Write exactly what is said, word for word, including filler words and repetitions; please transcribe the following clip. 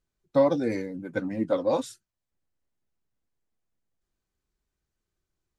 Thor de, de Terminator dos.